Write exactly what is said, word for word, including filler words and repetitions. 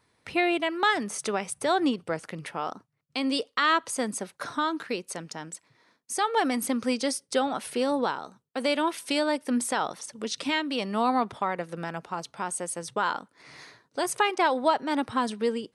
period and months, do I still need birth control? In the absence of concrete symptoms, some women simply just don't feel well, or they don't feel like themselves, which can be a normal part of the menopause process as well. Let's find out what menopause really